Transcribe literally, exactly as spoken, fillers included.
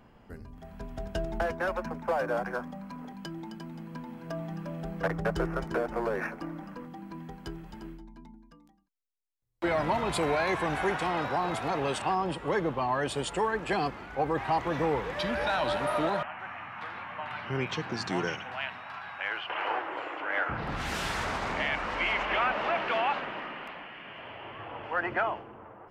Magnificent sight out here. Magnificent desolation. We are moments away from three-time bronze medalist Hans Wegebauer's historic jump over Copper Gorge. two thousand four. Honey, check this dude out. There's no prayer. And we've got liftoff. Where'd he go?